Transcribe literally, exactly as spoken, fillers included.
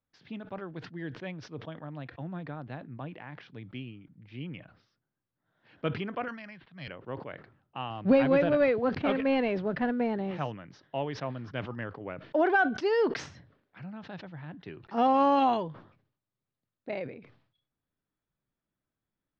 peanut butter with weird things to the point where I'm like, oh my God, that might actually be genius. But peanut butter, mayonnaise, tomato, real quick. Um, wait, wait, wait, a, wait. What kind okay. of mayonnaise? What kind of mayonnaise? Hellmann's. Always Hellmann's, never Miracle Whip. What about Duke's? I don't know if I've ever had Duke's. Oh, baby.